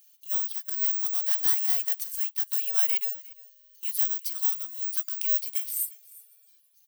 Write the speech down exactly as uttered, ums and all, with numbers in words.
よんひゃくねんもの長い間続いたと言われる湯沢地方の民族行事です。